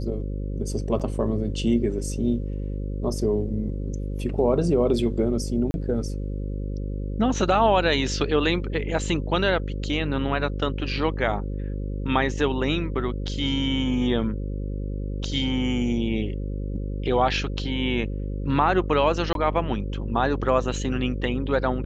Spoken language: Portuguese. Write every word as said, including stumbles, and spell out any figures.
dessas plataformas antigas, assim. Nossa, eu fico horas e horas jogando, assim, não me canso. Nossa, da hora isso. Eu lembro, assim, quando eu era pequeno, eu não era tanto de jogar. Mas eu lembro que... Que... Eu acho que... Mario Bros eu jogava muito. Mario Bros, assim, no Nintendo era um